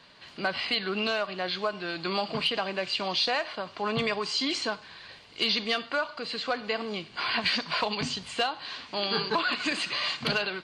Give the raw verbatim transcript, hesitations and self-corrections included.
m'a fait l'honneur et la joie de, de m'en confier la rédaction en chef pour le numéro six. Et j'ai bien peur que ce soit le dernier. Je m'informe aussi de ça. On... voilà,